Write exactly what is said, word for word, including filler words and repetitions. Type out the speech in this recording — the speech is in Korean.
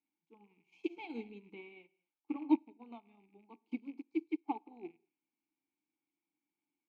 좀 쉼의 의미인데 그런 거 보고 나면 뭔가 기분도 찝찝하고